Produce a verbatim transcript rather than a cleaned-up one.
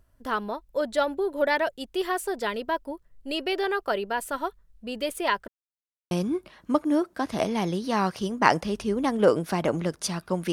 ଧାମ ଓ ଜମ୍ବୁଘୋଡ଼ାର itinhas ଜାଣିବାକୁ ନିବେଦନ କରିବା sah ବିଦେଶୀ ଆକ୍ରମଣ. Mức nước có thể là lý do khiến bạn thấy thiếu năng lượng và động lực cho công việc.